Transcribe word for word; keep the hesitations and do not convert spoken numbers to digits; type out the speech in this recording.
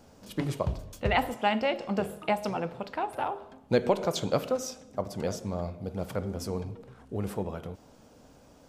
Ich bin gespannt. Dein erstes Blind Date und das erste Mal im Podcast auch? Ne, Podcast schon öfters, aber zum ersten Mal mit einer fremden Person ohne Vorbereitung.